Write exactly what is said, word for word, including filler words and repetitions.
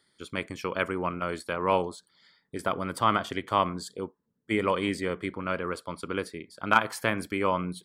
just making sure everyone knows their roles, is that when the time actually comes, it'll be a lot easier. People know their responsibilities. And that extends beyond